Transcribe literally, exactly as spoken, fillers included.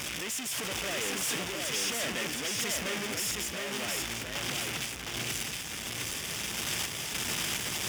This is for the players who want to share their greatest moments their way.